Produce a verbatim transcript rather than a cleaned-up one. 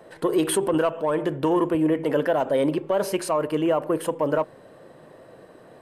तो एक सौ पंद्रह पॉइंट दो रुपये यूनिट निकल कर आता है, यानी कि पर सिक्स आवर के लिए आपको एक सौ पंद्रह